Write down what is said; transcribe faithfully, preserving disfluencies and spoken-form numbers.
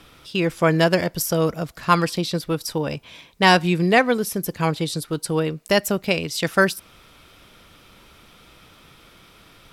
here for another episode of Conversations with Toy. Now, if you've never listened to Conversations with Toy, that's okay. It's your first